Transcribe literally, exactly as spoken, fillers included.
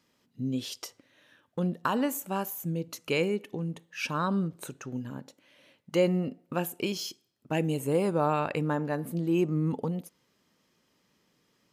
nicht. Und alles, was mit Geld und Scham zu tun hat. Denn was ich bei mir selber in meinem ganzen Leben und